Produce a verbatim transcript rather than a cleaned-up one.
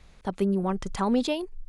Something you want to tell me, Jane?